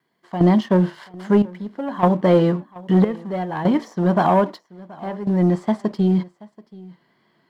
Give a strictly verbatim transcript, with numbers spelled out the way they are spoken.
financial free people, how they live their lives without having the necessity